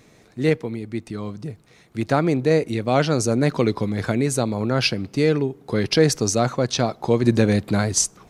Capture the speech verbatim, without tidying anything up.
Lijepo mi je biti ovdje. Vitamin D je važan za nekoliko mehanizama u našem tijelu koje često zahvaća kovid devetnaest.